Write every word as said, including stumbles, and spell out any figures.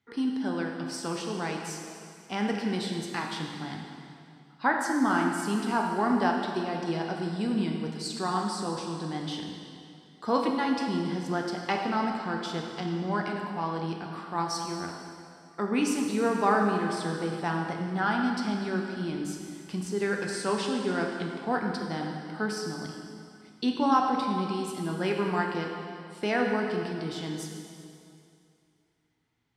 European Pillar of Social Rights and the Commission's Action Plan. Hearts and minds seem to have warmed up to the idea of a union with a strong social dimension. COVID nineteen has led to economic hardship and more inequality across Europe. A recent Eurobarometer survey found that nine in ten Europeans consider a social Europe important to them personally. Equal opportunities in the labor market, fair working conditions,